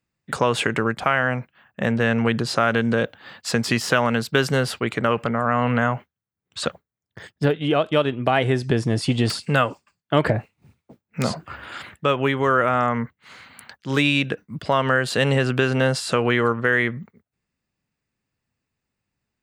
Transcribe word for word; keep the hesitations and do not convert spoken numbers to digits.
closer to retiring. And then we decided that since he's selling his business, we can open our own now. So, so y'all, y'all didn't buy his business. You just... No. Okay. No. But we were um, lead plumbers in his business. So we were very...